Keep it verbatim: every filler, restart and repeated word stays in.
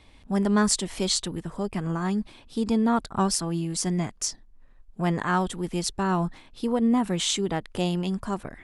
When the master fished with hook and line, he did not also use a net. When out with his bow, he would never shoot at game in cover.